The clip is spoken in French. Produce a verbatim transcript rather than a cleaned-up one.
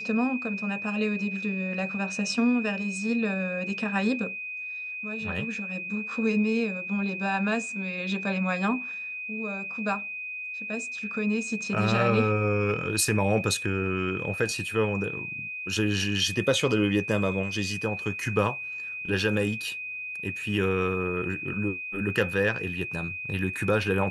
Justement, comme tu en as parlé au début de la conversation, vers les îles euh, des Caraïbes. Moi, j'avoue que Ouais. j'aurais beaucoup aimé, euh, bon, les Bahamas, mais j'ai pas les moyens, ou euh, Cuba. Je sais pas si tu connais, si tu y es déjà Ah, allé. euh, c'est marrant parce que, en fait, si tu veux, on- j'ai- j'ai- j'étais pas sûr d'aller au Vietnam avant. J'hésitais entre Cuba, la Jamaïque, et puis euh, le, le Cap-Vert et le Vietnam. Et le Cuba, je l'avais